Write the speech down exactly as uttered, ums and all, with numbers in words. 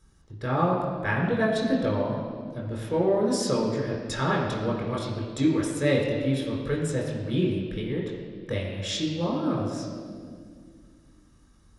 The dog bounded out to the door, and before the soldier had time to wonder what he would do or say if the beautiful princess really appeared, there she was.